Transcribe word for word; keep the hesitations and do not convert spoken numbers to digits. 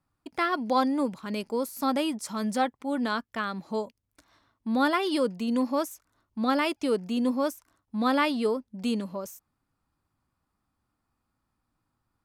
पिता बन्नु भनेको सधैँ झन्झटपूर्ण काम हो। मलाई यो दिनुहोस्, मलाई त्यो दिनुहोस्, मलाई यो दिनुहोस्।